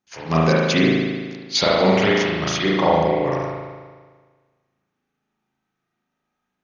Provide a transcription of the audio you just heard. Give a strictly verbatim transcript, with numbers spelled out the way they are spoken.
Format d'arxiu segons la informació que hom vol guardar.